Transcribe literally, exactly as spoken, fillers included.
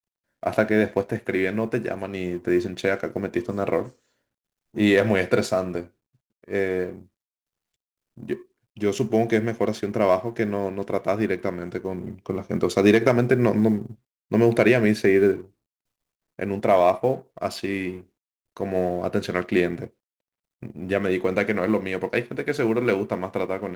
hasta que después te escriben o te llaman y te dicen, che, acá cometiste un error. Y es muy estresante. Eh, yo, yo supongo que es mejor así un trabajo que no, no tratas directamente con, con la gente. O sea, directamente no, no, no me gustaría a mí seguir en un trabajo así como atención al cliente. Ya me di cuenta que no es lo mío, porque hay gente que seguro le gusta más tratar con